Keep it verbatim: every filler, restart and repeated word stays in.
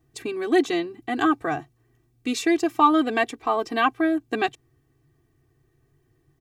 between religion and opera. Be sure to follow the Metropolitan Opera, the Met-